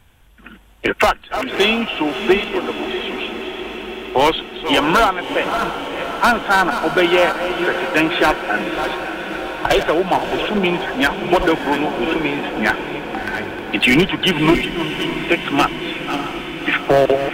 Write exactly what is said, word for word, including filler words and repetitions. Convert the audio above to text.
In fact, I'm saying so based on the constitution. Because the American answer obey presidential candidate. I say, "Oh my, which means yeah, what the chrono, which means yeah." It you need to give notice six months before